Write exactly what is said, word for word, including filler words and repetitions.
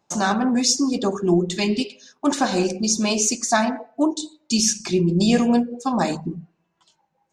Maßnahmen müssen jedoch notwendig und verhältnismäßig sein und Diskriminierungen vermeiden.